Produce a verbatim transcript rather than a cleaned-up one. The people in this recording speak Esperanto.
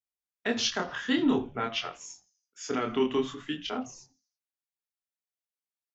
Eĉ Kaprino plaĉas, se la doto sufiĉas.